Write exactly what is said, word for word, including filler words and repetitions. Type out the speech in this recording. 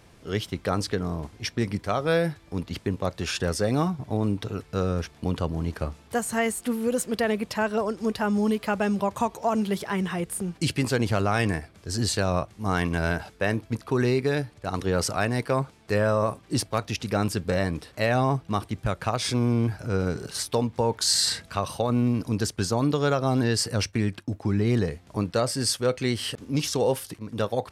Richtig, ganz genau. Ich spiele Gitarre und ich bin praktisch der Sänger und äh, Mundharmonika. Das heißt, du würdest mit deiner Gitarre und Mundharmonika beim Rock-Hock ordentlich einheizen? Ich bin ja nicht alleine. Das ist ja mein äh, Bandmitkollege, der Andreas Einecker. Der ist praktisch die ganze Band. Er macht die Percussion, äh, Stompbox, Cajon und das Besondere daran ist, er spielt Ukulele. Und das ist wirklich nicht so oft in der Rock